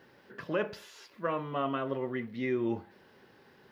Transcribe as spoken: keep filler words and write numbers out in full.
clips from uh, my little review